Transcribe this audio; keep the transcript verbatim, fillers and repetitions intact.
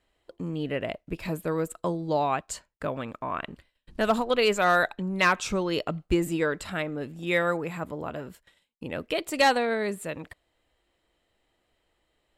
needed it because there was a lot going on. Now, the holidays are naturally a busier time of year. We have a lot of, you know, get-togethers and